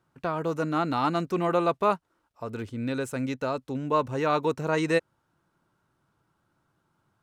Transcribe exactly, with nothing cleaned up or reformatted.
ಆಟ ಆಡೋದನ್ನ ನಾನಂತೂ ನೋಡಲ್ಲಪ್ಪ. ಅದ್ರ್ ಹಿನ್ನೆಲೆ ಸಂಗೀತ ತುಂಬಾ ಭಯ ಆಗೋ ಥರ ಇದೆ.